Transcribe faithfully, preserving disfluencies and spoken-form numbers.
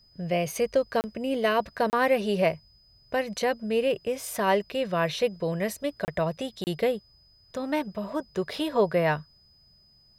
वैसे तो कंपनी लाभ कमा रही है, पर जब मेरे इस साल के वार्षिक बोनस में कटौती की गई, तो मैं बहुत दुखी हो गया।